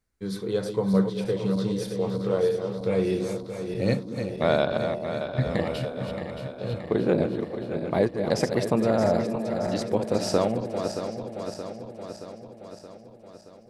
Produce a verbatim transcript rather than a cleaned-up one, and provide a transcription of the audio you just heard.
e, os, e as commodities que a gente exporta para eles. É, é, é, é, pois é, pois é. Mas essa questão da, de exportação